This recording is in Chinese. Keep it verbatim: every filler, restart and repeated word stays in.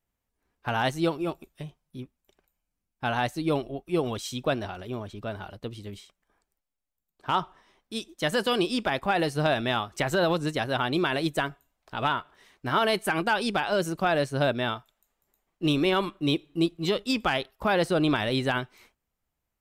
好了，还是用用哎一，好了，还是用我用我习惯的好了，用我习惯的好了，对不起对不起。好，一假设说你一百块的时候有没有？假设我只是假设哈，你买了一张，好不好？然后呢，涨到一百二十块的时候有没有？你没有你你你就一百块的时候你买了一张，